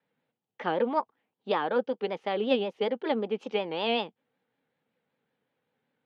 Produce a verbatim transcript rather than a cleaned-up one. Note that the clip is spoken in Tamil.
கருமம்! யாரோ துப்பின சளிய என் செருப்புல மிதிச்சுட்டேனே!